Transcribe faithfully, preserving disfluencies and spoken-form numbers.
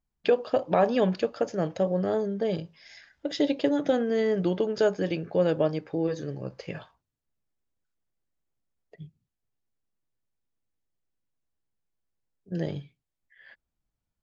엄격하, 많이 엄격하진 않다고는 하는데, 확실히 캐나다는 노동자들 인권을 많이 보호해주는 것 같아요. 네. 네.